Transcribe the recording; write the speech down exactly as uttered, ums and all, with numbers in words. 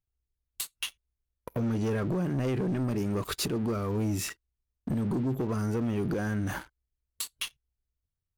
Omugyera gwa Nile ni muraingwa kukira ogwa Oise nigwo gurikubanza omu Uganda.